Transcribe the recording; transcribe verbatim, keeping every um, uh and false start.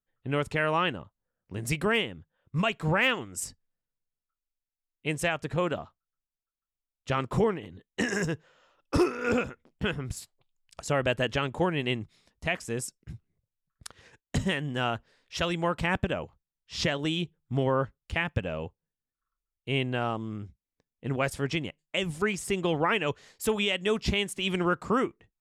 in North Carolina. Lindsey Graham. Mike Rounds in South Dakota. John Cornyn. Sorry about that. John Cornyn in Texas. And uh, Shelley Moore Capito. Shelley Moore Capito in um in West Virginia. Every single rhino. So we had no chance to even recruit.